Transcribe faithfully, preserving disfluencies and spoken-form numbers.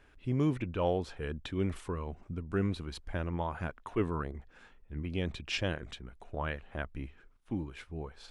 He moved a doll's head to and fro, the brims of his Panama hat quivering, and began to chant in a quiet, happy, foolish voice.